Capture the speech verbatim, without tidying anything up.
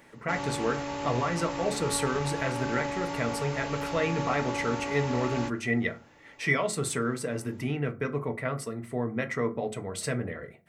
Practice work, Eliza also serves as the Director of Counseling at McLean Bible Church in Northern Virginia. She also serves as the Dean of Biblical Counseling for Metro Baltimore Seminary.